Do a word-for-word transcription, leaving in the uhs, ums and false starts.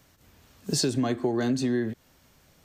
This is Michael Renzi.